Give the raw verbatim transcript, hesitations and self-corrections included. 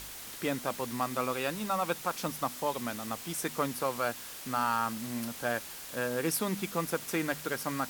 wpięta pod Mandalorianina, nawet patrząc na formę, na napisy końcowe, na te rysunki koncepcyjne, które są na